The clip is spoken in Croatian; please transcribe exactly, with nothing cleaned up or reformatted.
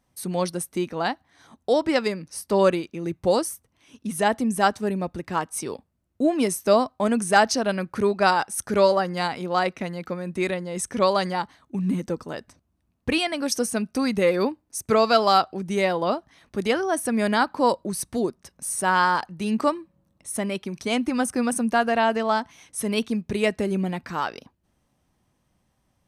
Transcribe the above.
su možda stigle, objavim story ili post i zatim zatvorim aplikaciju. Umjesto onog začaranog kruga scrollanja i lajkanja, komentiranja i scrollanja u nedogled. Prije nego što sam tu ideju sprovela u djelo, podijelila sam je onako usput sa Dinkom, sa nekim klijentima s kojima sam tada radila, sa nekim prijateljima na kavi.